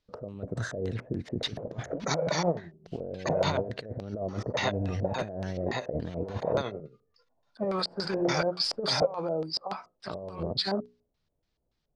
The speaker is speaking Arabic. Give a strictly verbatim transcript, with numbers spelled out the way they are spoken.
ما تتخيل في في الشتاء وغير كده كمان لو عملت كلام من هناك يعني فإن هيجيلك أوي. ايوه بس ال- بس الصيف صعب اوي صح؟ اه تختار شام